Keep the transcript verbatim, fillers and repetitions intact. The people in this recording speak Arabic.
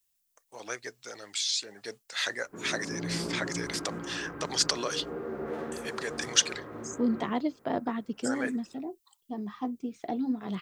والله بجد أنا مش يعني بجد حاجة حاجة تقرف، حاجة تقرف. طب طب ما تطلّقي، يعني بجد إيه المشكلة؟ وأنت عارف بقى بعد أنا كده مالي. مثلًا لمّا حد يسألهم على